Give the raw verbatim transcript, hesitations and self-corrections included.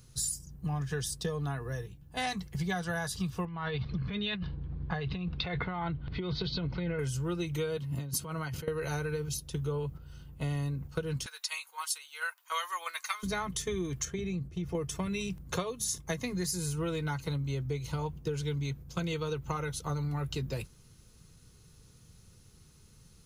monitor still not ready. And if you guys are asking for my opinion, I think Techron fuel system cleaner is really good, and it's one of my favorite additives to go and put into the tank once a year. However, when it comes down to treating P four twenty coats, I think this is really not going to be a big help. There's going to be plenty of other products on the market that